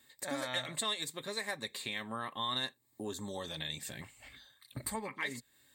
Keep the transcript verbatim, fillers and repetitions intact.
Uh, I'm telling you, it's because I had the camera on it was more than anything. Probably. I,